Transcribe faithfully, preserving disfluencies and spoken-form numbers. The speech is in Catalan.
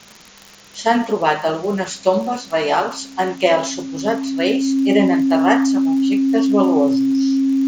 S'han trobat algunes tombes reials en què els suposats reis eren enterrats amb objectes valuosos.